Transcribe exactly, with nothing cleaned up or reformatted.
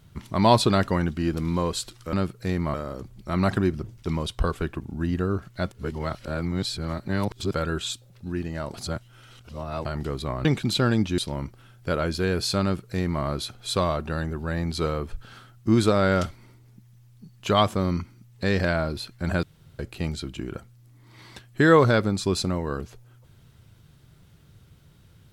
I'm also not going to be the most, uh, I'm not going to be the, the most perfect reader at the big moose. Better reading out that while time goes on. And concerning Jerusalem, that Isaiah son of Amoz saw during the reigns of Uzziah, Jotham, Ahaz, and Hezekiah, kings of Judah. Hear, O heavens, listen, O earth.